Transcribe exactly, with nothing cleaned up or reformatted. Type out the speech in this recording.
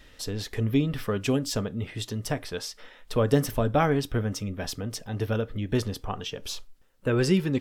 convened for a joint summit in Houston, Texas, to identify barriers preventing investment and develop new business partnerships. There was even the